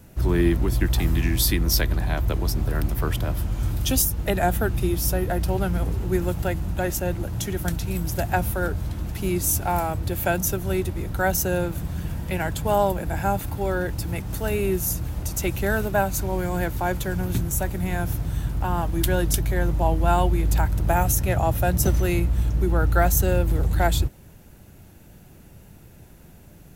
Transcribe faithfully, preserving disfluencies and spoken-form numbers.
with your team did you see in the second half that wasn't there in the first half? Just an effort piece. I, I told him it, we looked like, I said, two different teams. The effort piece um, defensively, to be aggressive in our twelve, in the half court, to make plays, to take care of the basketball. We only had five turnovers in the second half. Um, we really took care of the ball well. We attacked the basket offensively. We were aggressive. We were crashing